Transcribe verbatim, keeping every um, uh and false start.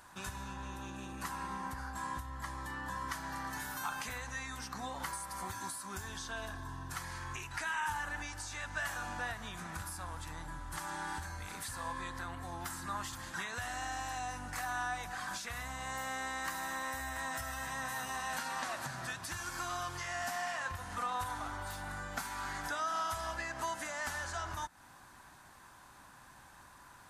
A kiedy już głos Twój usłyszę i karmić się będę nim co dzień, miej w sobie tę ufność, nie lękaj się. Ty tylko mnie poprowadź, Tobie powierzam.